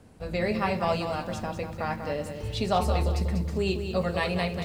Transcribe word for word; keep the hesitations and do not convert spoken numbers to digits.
A very high volume laparoscopic practice. She's also able to complete over ninety-nine percent